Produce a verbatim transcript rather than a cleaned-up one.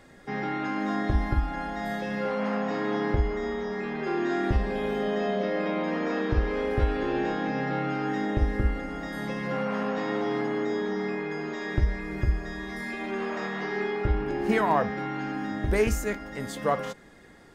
Here are basic instructions.